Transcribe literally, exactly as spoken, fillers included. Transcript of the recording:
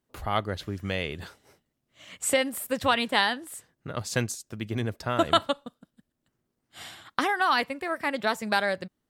progress we've made. Since the twenty tens? No, since the beginning of time. I don't know. I think they were kind of dressing better at the